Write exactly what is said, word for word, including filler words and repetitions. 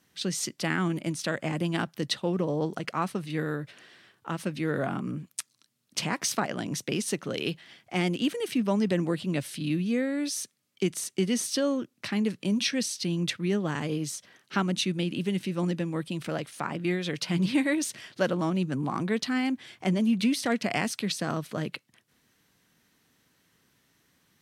actually sit down and start adding up the total, like off of your, off of your um, tax filings, basically. And even if you've only been working a few years, it's it is still kind of interesting to realize how much you've made, even if you've only been working for like five years or ten years, let alone even longer time. And then you do start to ask yourself, like,